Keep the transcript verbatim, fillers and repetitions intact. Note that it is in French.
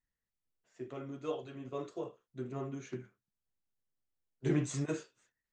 C'est Palme d'or deux mille vingt-trois, deux mille vingt-deux, je sais plus. deux mille dix-neuf.